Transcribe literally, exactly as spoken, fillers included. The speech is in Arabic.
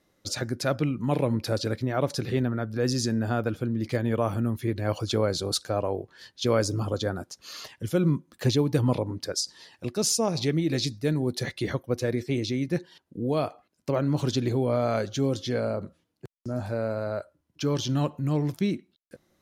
حقت أبل مرة ممتازة، لكني عرفت الحين من عبد العزيز أن هذا الفيلم اللي كان يراهنون فيه أنه يأخذ جوائز أوسكار أو جوائز المهرجانات. الفيلم كجودة مرة ممتاز، القصة جميلة جدا وتحكي حقبة تاريخية جيدة، وطبعا المخرج اللي هو جورج اسمه جورج نولفي